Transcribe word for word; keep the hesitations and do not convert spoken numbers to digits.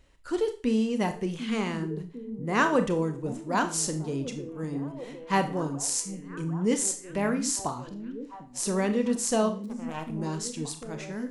Could it be that the hand, now adored with Ralph's engagement ring, had once, in this very spot, surrendered itself to Master's pressure?